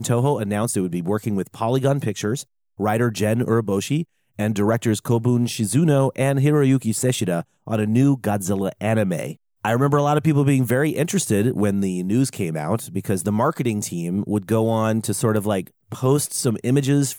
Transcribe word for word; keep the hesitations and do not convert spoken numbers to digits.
Toho announced it would be working with Polygon Pictures, writer Gen Uroboshi, and directors Kobun Shizuno and Hiroyuki Seshida on a new Godzilla anime. I remember a lot of people being very interested when the news came out because the marketing team would go on to sort of like post some images